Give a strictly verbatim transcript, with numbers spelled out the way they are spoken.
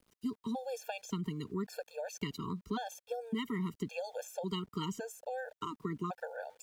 You'll always find something that works with your schedule. Plus, you'll never have to deal with sold-out classes or awkward locker rooms.